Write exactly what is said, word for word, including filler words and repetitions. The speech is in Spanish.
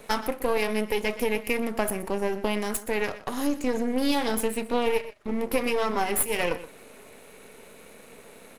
porque obviamente ella quiere que me pasen cosas buenas, pero, ay, Dios mío, no sé si podría, como que mi mamá decía algo.